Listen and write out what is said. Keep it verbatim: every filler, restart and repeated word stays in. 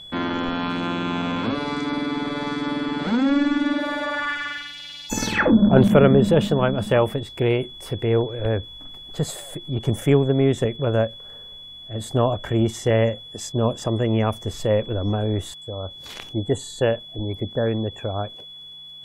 And for a musician like myself, it's great to be able to just, f you can feel the music with it. It's not a preset, it's not something you have to set with a mouse. Or you just sit and you go down the track